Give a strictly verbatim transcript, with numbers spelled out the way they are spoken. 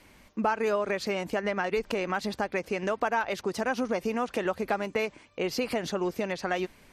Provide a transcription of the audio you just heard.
barrio residencial de Madrid que más está creciendo, para escuchar a sus vecinos que lógicamente exigen soluciones al ayuntamiento.